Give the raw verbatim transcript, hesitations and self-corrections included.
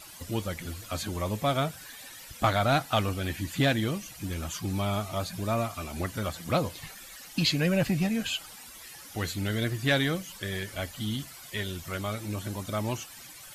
cuota que el asegurado paga, pagará a los beneficiarios de la suma asegurada a la muerte del asegurado. ¿Y si no hay beneficiarios? Pues si no hay beneficiarios, eh, aquí el problema nos encontramos